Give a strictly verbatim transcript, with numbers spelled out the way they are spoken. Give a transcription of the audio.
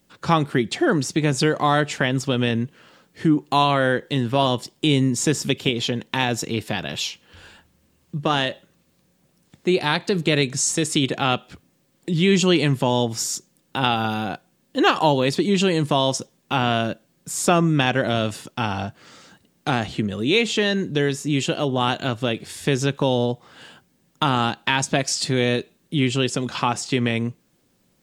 concrete terms, because there are trans women who are involved in sissification as a fetish. But the act of getting sissied up usually involves, uh, not always, but usually involves uh, some matter of uh, uh, humiliation. There's usually a lot of like physical uh, aspects to it, usually some costuming.